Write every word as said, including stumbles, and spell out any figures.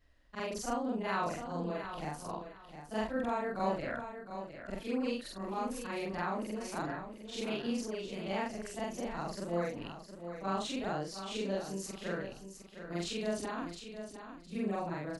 I am seldom now at Elmwood Castle. Let her daughter go there. The few weeks or months I am down in the summer, she may easily in that extensive house avoid me. While she does, she lives in security. When she does not, you know my